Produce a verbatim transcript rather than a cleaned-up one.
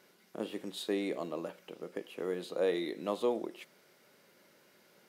As you can see on the left of the picture is a nozzle which